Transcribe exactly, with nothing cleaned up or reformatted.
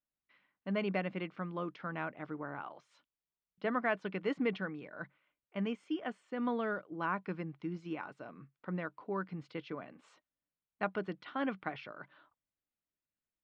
And then he benefited from low turnout everywhere else. Democrats look at this midterm year, and they see a similar lack of enthusiasm from their core constituents. That puts a ton of pressure